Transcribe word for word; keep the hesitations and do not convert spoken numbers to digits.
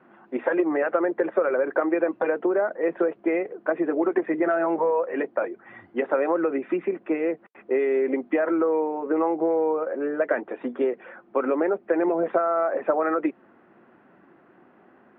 y sale inmediatamente el sol al haber cambio de temperatura, eso es que casi seguro que se llena de hongo el estadio. Ya sabemos lo difícil que es eh, limpiarlo de un hongo en la cancha, así que por lo menos tenemos esa, esa buena noticia.